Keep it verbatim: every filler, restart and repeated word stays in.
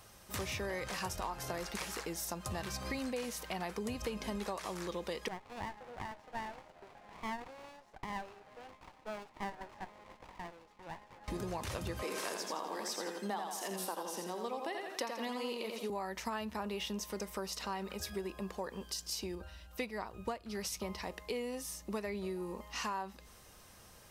For sure it has to oxidize because it is something that is cream based, and I believe they tend to go a little bit dry. After the oxidize, how it is, uh, you think there's kind of something to the warmth of your face as well, where it sort of melts and settles in a little bit. Definitely, if you are trying foundations for the first time, it's really important to figure out what your skin type is, whether you have